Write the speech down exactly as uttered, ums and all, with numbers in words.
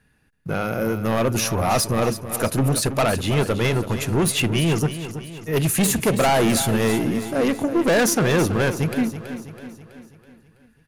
Na, na hora do churrasco, na hora de ficar todo mundo separadinho também, não continua os timinhos, né? É difícil quebrar isso, né? E aí é com conversa mesmo, né? Tem que